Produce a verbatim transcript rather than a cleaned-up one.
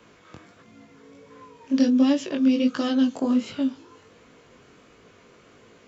добавь американо кофе